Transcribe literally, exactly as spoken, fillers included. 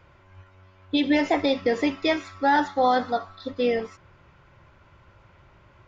He represented the city's first force located in